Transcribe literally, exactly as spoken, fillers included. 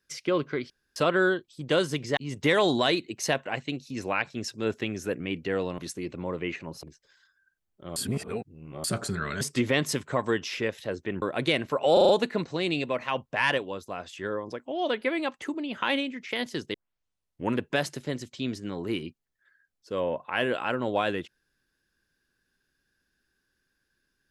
skilled creator. Sutter, he does exactly. He's Daryl light, except I think he's lacking some of the things that made Daryl, and obviously the motivational things. Um, sucks in their own. This defensive coverage shift has been, again, for all the complaining about how bad it was last year. Everyone's like, oh, they're giving up too many high danger chances. They're one of the best defensive teams in the league. So I, I don't know why they.